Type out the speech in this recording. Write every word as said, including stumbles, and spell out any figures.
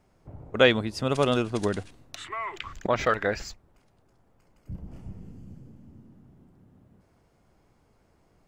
Por aí, morri de cima da varanda do outro gordo. One short, guys.